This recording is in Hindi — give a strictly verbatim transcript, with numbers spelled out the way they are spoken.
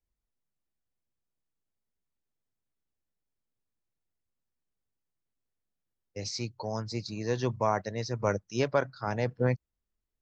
ऐसी कौन सी चीज है जो बांटने से बढ़ती है पर खाने पे